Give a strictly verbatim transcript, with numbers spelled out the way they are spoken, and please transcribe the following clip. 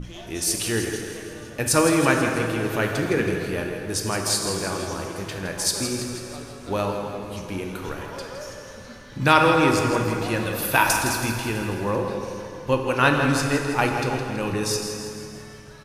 is security. And some of you might be thinking, if I do get a V P N, this might slow down my internet speed. Well, you'd be incorrect. Not only is NordVPN the fastest V P N in the world, but when I'm using it, I don't notice